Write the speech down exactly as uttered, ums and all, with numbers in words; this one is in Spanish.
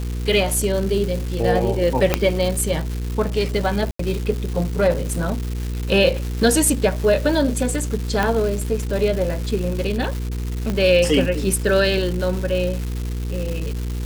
creación de identidad oh, y de okay. pertenencia, porque te van a pedir que tú compruebes, ¿no? Eh, no sé si te acuerdas, bueno, si has escuchado esta historia de la Chilindrina, de sí. que registró el nombre eh,